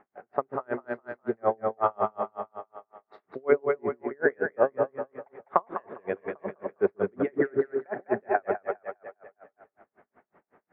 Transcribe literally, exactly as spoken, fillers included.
sometimes, you know, uh, spoil the experience of commenting against the system, yet you're expected to have it.